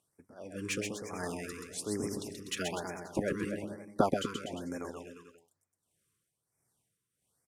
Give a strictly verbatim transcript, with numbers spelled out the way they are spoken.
Eventually flying, sleeping in China, threatening, baptized in the middle.